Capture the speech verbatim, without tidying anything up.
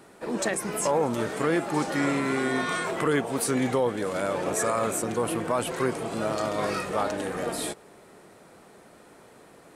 učesnici? Ovo mi je prvi put i prvi put sam i dobio, evo, sad sam došao baš prvi put na bavljenje već.